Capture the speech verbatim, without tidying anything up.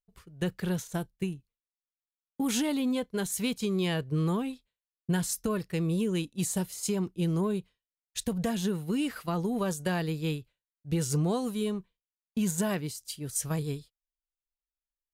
до красоты. Ужели нет на свете ни одной, настолько милой и совсем иной, чтоб даже вы хвалу воздали ей безмолвием и завистью своей?